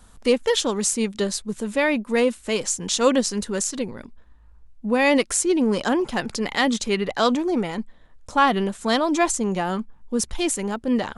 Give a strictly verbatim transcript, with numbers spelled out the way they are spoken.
The official received us with a very grave face and showed us into a sitting room, where an exceedingly unkempt and agitated elderly man, clad in a flannel dressing gown, was pacing up and down.